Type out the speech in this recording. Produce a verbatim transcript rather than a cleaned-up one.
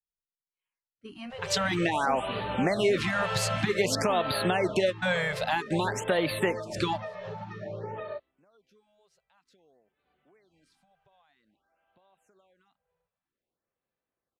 Battering now, many of Europe's biggest clubs made their move at match day six. Got no draws at all. Wins for Bayern. Barcelona